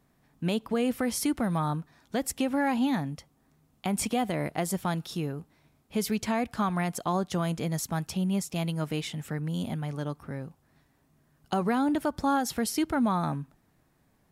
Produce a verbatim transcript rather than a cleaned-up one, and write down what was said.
Make way for Supermom, let's give her a hand. And together, as if on cue, his retired comrades all joined in a spontaneous standing ovation for me and my little crew. A round of applause for Supermom!